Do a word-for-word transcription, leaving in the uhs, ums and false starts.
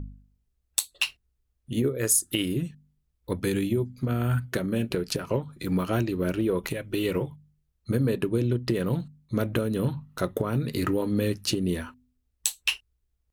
U S A obedo yub ma gamente ochako I mwaka alip aryo ki abiro me medo wel lutino ma donyo ka kwan I rwom me cinia.